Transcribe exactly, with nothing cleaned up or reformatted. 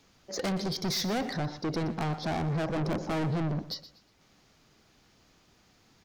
letztendlich die Schwerkraft, die den Adler am Herunterfallen hindert.